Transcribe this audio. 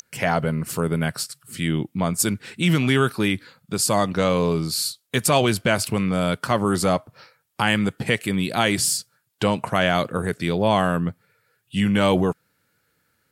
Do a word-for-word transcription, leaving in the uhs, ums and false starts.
cabin for the next few months. And even lyrically, the song goes, it's always best when the cover's up. I am the pick in the ice. Don't cry out or hit the alarm. You know we're